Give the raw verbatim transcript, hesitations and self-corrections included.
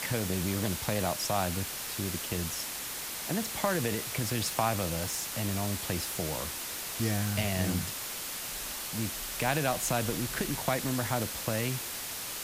COVID, we were going to play it outside with two of the kids. And that's part of it, because there's five of us, and it only plays four. Yeah. And yeah. we got it outside, but we couldn't quite remember how to play.